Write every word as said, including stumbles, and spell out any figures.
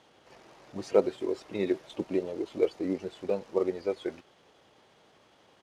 Мы с радостью восприняли вступление государства Южный Судан в Организацию Объединенных Наций.